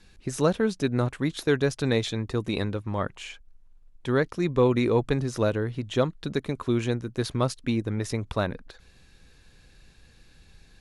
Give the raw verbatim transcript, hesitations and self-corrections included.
His letters did not reach their destination till the end of March. Directly Bodhi opened his letter, he jumped to the conclusion that this must be the missing planet.